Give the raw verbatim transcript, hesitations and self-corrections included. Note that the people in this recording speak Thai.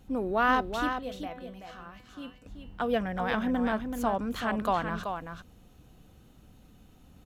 หนูว่าพี่เปลี่ยนแบบดีไหมคะที่เอาอย่างน้อยๆเอาให้มันมาซ้อมทันก่อนนะ